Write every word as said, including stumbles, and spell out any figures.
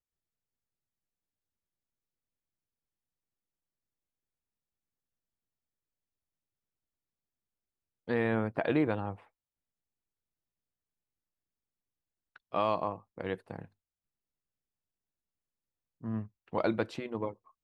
إيه تقريبا عارف. اه اه، عرفت عرفت. امم والباتشينو برضه.